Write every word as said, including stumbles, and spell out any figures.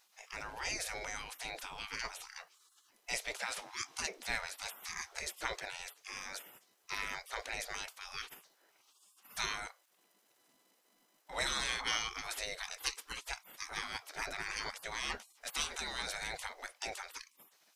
And the reason we all seem to love Amazon is because what they do is they start these companies as um, companies made for us. So, we all know about, obviously, you've got the tax bracket, depending on how much you earn. The same thing runs with income, with income tax.